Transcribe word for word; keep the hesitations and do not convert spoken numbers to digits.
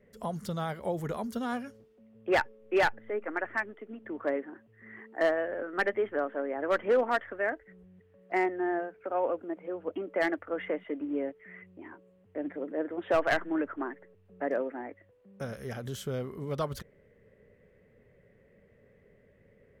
ambtenaar over de ambtenaren? Ja, ja, zeker. Maar dat ga ik natuurlijk niet toegeven. Uh, maar dat is wel zo, ja. Er wordt heel hard gewerkt. En uh, vooral ook met heel veel interne processen die... Uh, ja, we hebben, het, we hebben het onszelf erg moeilijk gemaakt bij de overheid. Uh, ja, dus uh, wat dat betreft...